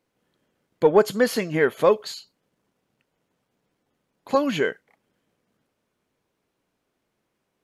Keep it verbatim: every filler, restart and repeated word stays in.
But what's missing here, folks? Closure.